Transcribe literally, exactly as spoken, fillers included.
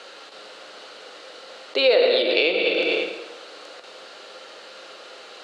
电影。